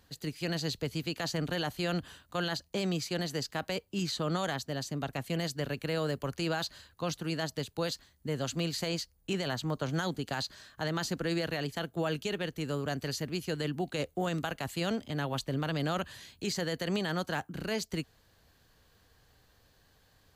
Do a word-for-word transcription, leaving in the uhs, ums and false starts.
restricciones específicas en relación con las emisiones de escape y sonoras de las embarcaciones de recreo deportivas construidas después de dos mil seis y de las motos náuticas. Además, se prohíbe realizar cualquier vertido durante el servicio del buque o embarcación en aguas del Mar Menor y se determinan otra restricción